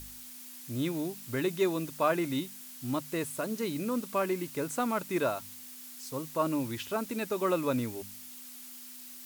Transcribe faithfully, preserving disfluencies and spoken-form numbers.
ನೀವು ಬೆಳಿಗ್ಗೆ ಒಂದ್ ಪಾಳಿಲಿ ಮತ್ತೆ ಸಂಜೆ ಇನ್ನೊಂದ್ ಪಾಳಿಲಿ ಕೆಲ್ಸ ಮಾಡ್ತೀರಾ? ಸ್ವಲ್ಪನೂ ವಿಶ್ರಾಂತಿನೇ ತಗೊಳಲ್ವಾ ನೀವು?